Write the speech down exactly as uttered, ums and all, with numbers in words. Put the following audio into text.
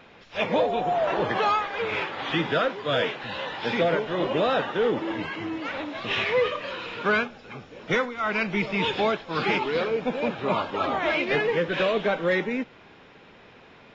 Oh, she does bite. It's sort of through blood, too. Friends, here we are at N B C Sports for... She really did draw blood. Has the dog got rabies?